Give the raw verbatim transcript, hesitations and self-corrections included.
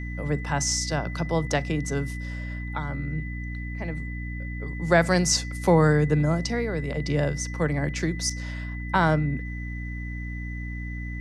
over the past uh, couple of decades of um, kind of reverence for the military or the idea of supporting our troops. Um,